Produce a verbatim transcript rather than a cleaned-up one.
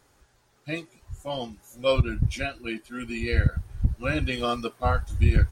Pink foam floated gently through the air, landing on the parked vehicle.